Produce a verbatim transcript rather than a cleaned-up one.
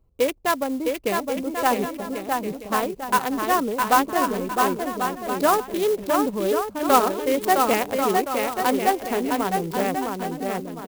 एकटा बंदिश के दूटा हिस्सा स्थायी आ अंतरा में बांटल जाय। जँ तीन खंड होय तऽ तेसर के अंतःखंड मानल जाय।